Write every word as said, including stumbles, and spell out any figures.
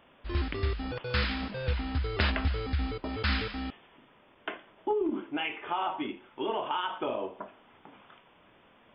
Ooh, nice coffee. A little hot though.